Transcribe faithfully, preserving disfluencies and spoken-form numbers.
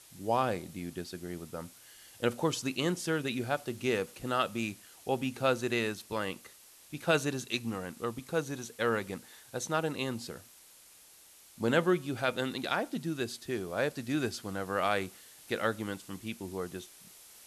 Why do you disagree with them? And of course, the answer that you have to give cannot be, well, because it is blank, because it is ignorant, or because it is arrogant. That's not an answer. Whenever you have, and I have to do this too, I have to do this whenever I get arguments from people who are just